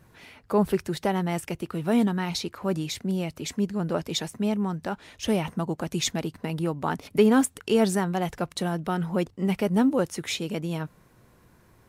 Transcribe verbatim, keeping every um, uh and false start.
Konfliktust elemezgetik, hogy vajon a másik hogy is, miért is, mit gondolt, és azt miért mondta, saját magukat ismerik meg jobban. De én azt érzem veled kapcsolatban, hogy neked nem volt szükséged ilyen